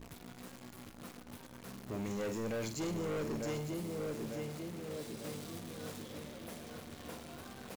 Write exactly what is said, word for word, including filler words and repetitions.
У меня день рождения в этот день, день, в этот день, день, в этот день.